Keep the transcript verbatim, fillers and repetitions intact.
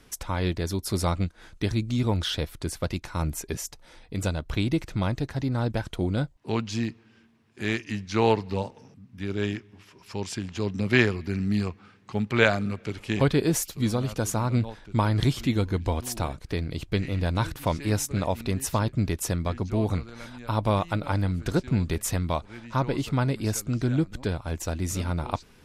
Teil, der sozusagen der Regierungschef des Vatikans ist. In seiner Predigt meinte Kardinal Bertone: Oggi è il giorno, direi forse il giorno vero del mio compleanno, perché heute ist, wie soll ich das sagen, mein richtiger Geburtstag, denn ich bin in der Nacht vom ersten auf den zweiten Dezember geboren. Aber an einem dritten Dezember habe ich meine ersten Gelübde als Salesianer ab.